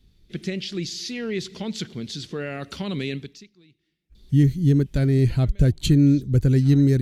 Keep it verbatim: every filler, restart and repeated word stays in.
potentially serious consequences for our economy and particularly ይህ የምጣኔ ሀብታችን በተለይም